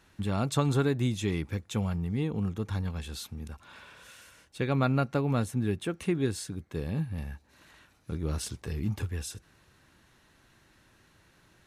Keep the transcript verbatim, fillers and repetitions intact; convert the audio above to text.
자, 전설의 디제이 백정환 님이 오늘도 다녀가셨습니다. 제가 만났다고 말씀드렸죠. 케이비에스 그때 예, 여기 왔을 때 인터뷰했었죠.